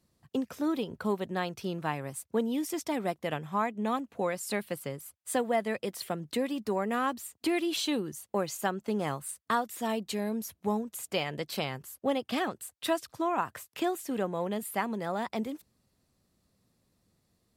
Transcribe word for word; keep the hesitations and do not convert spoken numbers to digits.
including COVID nineteen virus, when use is directed on hard, non-porous surfaces. So whether it's from dirty doorknobs, dirty shoes, or something else, outside germs won't stand a chance. When it counts, trust Clorox. Kill Pseudomonas, Salmonella, and infections.